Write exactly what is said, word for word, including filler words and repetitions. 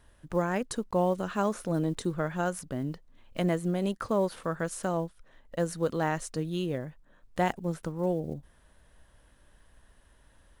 The bride took all the house linen to her husband, and as many clothes for herself as would last a year. That was the rule.